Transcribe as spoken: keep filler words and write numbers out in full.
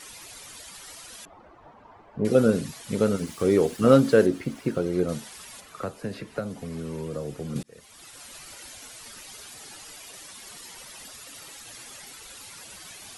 이거는 이거는 거의 오만 원짜리 피티 가격이랑 같은 식단 공유라고 보면 돼.